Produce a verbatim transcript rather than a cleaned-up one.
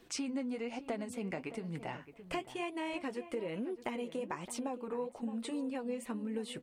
짓는 일을 했다는 생각이 듭니다. 타티아나의 가족들은 딸에게 마지막으로 공주 인형을 선물로 주고